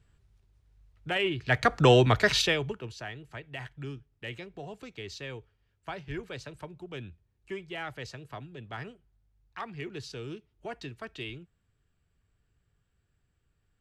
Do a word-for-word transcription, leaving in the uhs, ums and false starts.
Đây là cấp độ mà các sale bất động sản phải đạt được để gắn bó với nghề sale, phải hiểu về sản phẩm của mình, chuyên gia về sản phẩm mình bán, am hiểu lịch sử, quá trình phát triển,